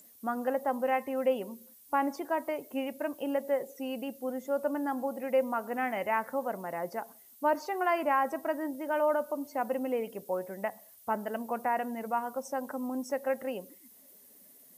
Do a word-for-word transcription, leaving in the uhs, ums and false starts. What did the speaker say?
മംഗല തമ്പുരാട്ടിയുടെയും പനച്ചിക്കാട്ട് കിഴിപ്രം ഇല്ലത്ത് C D Purushothaman നമ്പൂതിരിയുടെ മകനാണ് രാഘവവർമ്മ രാജ. വർഷങ്ങളായി രാജപ്രതിനിധികളോടൊപ്പം ശബരിമലയിലേക്ക് പോയിട്ടുണ്ട്. പന്തളം കൊട്ടാരം നിർവാഹക സംഘം മുൻ സെക്രട്ടറിയും